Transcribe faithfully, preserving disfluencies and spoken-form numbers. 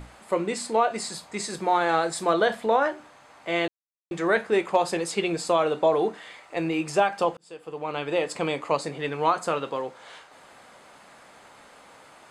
from this light, this is this is my uh, this is my left light, and directly across, and it's hitting the side of the bottle, and the exact opposite for the one over there, it's coming across and hitting the right side of the bottle.